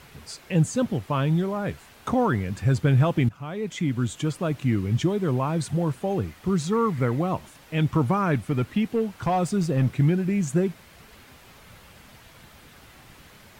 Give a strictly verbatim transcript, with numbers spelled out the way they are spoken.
and simplifying your life. Corient has been helping high achievers just like you enjoy their lives more fully, preserve their wealth, and provide for the people, causes, and communities they